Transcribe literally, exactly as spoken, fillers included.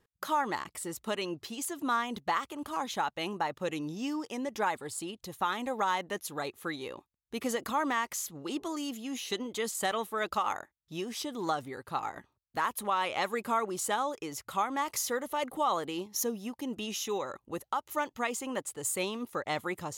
CarMax is putting peace of mind back in car shopping by putting you in the driver's seat to find a ride that's right for you. Because at CarMax, we believe you shouldn't just settle for a car. You should love your car. That's why every car we sell is CarMax certified quality, so you can be sure with upfront pricing that's the same for every customer.